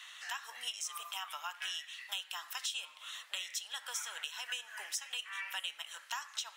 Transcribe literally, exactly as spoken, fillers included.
Các hữu nghị giữa Việt Nam và Hoa Kỳ ngày càng phát triển. Đây chính là cơ sở để hai bên cùng xác định và đẩy mạnh hợp tác trong